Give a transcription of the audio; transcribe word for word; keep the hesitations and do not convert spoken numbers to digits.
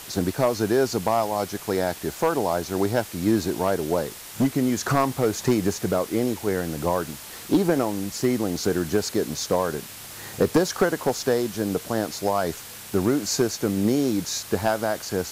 And because it is a biologically active fertilizer, we have to use it right away. You can use compost tea just about anywhere in the garden, even on seedlings that are just getting started. At this critical stage in the plant's life, the root system needs to have access